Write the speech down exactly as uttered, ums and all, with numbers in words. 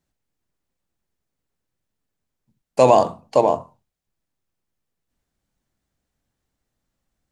طبعا طبعا.